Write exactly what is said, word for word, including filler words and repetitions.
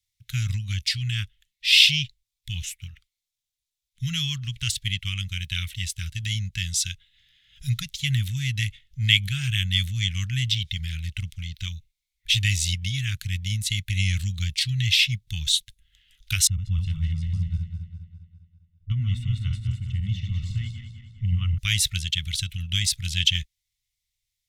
că rugăciunea și postul. Uneori lupta spirituală în care te afli este atât de intensă, încât e nevoie de negarea nevoilor legitime ale trupului tău și de zidirea credinței prin rugăciune și post, ca să poți avea izbândă. Domnul Iisus a spus ucenicilor săi în Ioan paisprezece, versetul doisprezece,